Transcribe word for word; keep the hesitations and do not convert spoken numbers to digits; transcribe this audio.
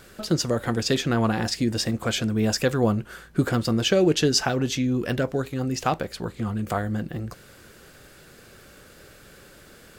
substance of our conversation, I want to ask you the same question that we ask everyone who comes on the show, which is, how did you end up working on these topics, working on environment and